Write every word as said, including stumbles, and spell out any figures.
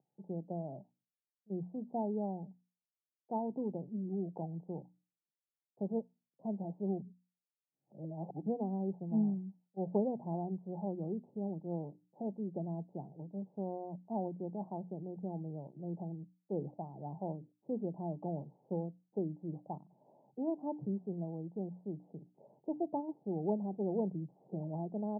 觉得你是在用高度的义务工作，可是看起来似乎呃胡天龙他意思吗？嗯，我回了台湾之后，有一天我就特地跟他讲，我就说啊，我觉得好险那天我们有那通对话，然后谢谢他有跟我说这一句话，因为他提醒了我一件事情，就是当时我问他这个问题前，我还跟他